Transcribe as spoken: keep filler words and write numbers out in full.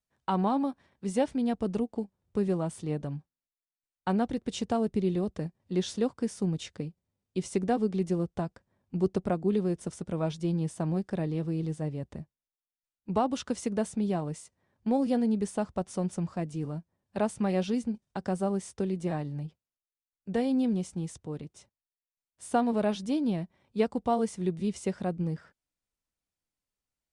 А мама, взяв меня под руку, повела следом. Она предпочитала перелеты лишь с легкой сумочкой и всегда выглядела так, будто прогуливается в сопровождении самой королевы Елизаветы. Бабушка всегда смеялась, мол, я на небесах под солнцем ходила, раз моя жизнь оказалась столь идеальной. Да и не мне с ней спорить. С самого рождения я купалась в любви всех родных.